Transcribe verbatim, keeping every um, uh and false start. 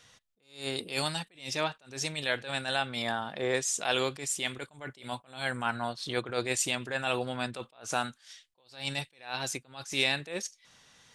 Eh, es una experiencia bastante similar también a la mía. Es algo que siempre compartimos con los hermanos. Yo creo que siempre en algún momento pasan cosas inesperadas, así como accidentes.